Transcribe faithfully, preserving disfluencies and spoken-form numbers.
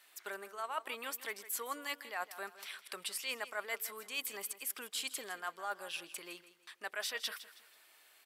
Избранный глава принес традиционные клятвы, в том числе и направлять свою деятельность исключительно на благо жителей. На прошедших